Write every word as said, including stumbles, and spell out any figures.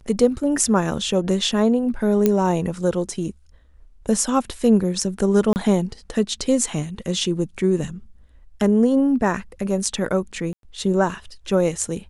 The dimpling smile showed the shining pearly line of little teeth. The soft fingers of the little hand touched his hand as she withdrew them, and leaning back against her oak tree, she laughed joyously.